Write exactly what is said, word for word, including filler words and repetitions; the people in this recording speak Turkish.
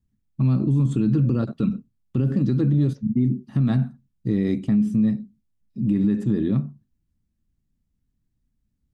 Ama uzun süredir bıraktım. Bırakınca da biliyorsun dil hemen e, kendisini gerileti veriyor.